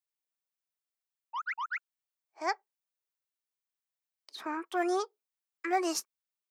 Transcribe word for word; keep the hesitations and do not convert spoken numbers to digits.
え？本当に無理し